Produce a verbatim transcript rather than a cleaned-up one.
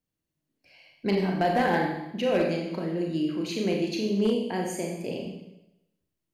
Minħabba dan, Jordan kollu jieħu xi mediċini għal sentejn.